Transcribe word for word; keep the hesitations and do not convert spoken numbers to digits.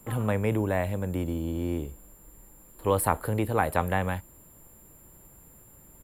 ทำไมไม่ดูแลให้มันดีๆโทรศัพท์เครื่องที่เท่าไหร่จำได้ไหม